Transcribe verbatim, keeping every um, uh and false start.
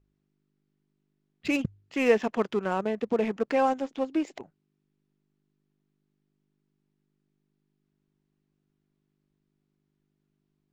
Sí, sí, desafortunadamente. Por ejemplo, ¿qué bandas tú has visto?